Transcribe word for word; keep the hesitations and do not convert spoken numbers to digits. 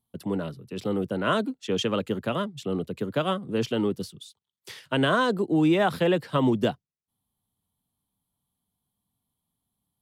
התמונה הזאת. יש לנו את הנהג שיושב על הכרכרה, יש לנו את הכרכרה, ויש לנו את הסוס. הנהג הוא יהיה החלק המודע.